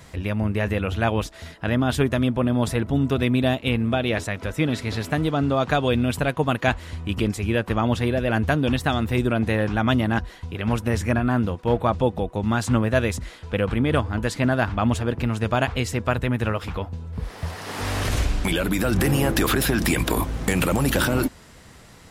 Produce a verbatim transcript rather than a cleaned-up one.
el Día Mundial de los Lagos. Además, hoy también ponemos el punto de mira en varias actuaciones que se están llevando a cabo en nuestra comarca y que enseguida te vamos a ir adelantando en este avance, y durante la mañana iremos desgranando poco a poco con más novedades. Pero primero, antes que nada, vamos a ver qué nos depara ese parte meteorológico. Milar Vidal Denia te ofrece el tiempo. En Ramón y Cajal